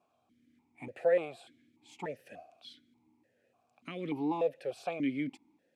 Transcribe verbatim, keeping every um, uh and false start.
and praise strengthens. I would have loved to have seen a YouTube